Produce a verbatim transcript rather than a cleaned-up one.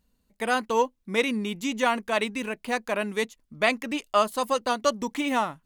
ਹੈਕਰਾਂ ਤੋਂ ਮੇਰੀ ਨਿੱਜੀ ਜਾਣਕਾਰੀ ਦੀ ਰੱਖਿਆ ਕਰਨ ਵਿੱਚ ਬੈਂਕ ਦੀ ਅਸਫ਼ਲਤਾ ਤੋਂ ਦੁਖੀ ਹਾਂ।